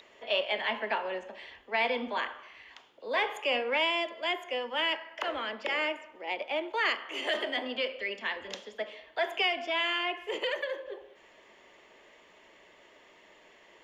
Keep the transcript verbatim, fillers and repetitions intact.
And I forgot what it's called. Red and black. Let's go red, let's go black. Come on, Jags, red and black. And then you do it three times and it's just like, let's go, Jags.